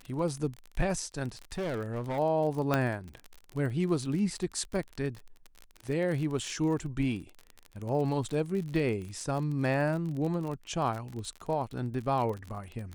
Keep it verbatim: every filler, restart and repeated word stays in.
He was the pest and terror of all the land. Where he was least expected, there he was sure to be, and almost every day some man, woman, or child was caught and devoured by him.